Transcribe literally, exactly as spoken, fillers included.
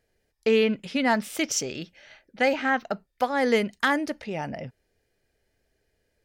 In Hunan City, they have a violin and a piano.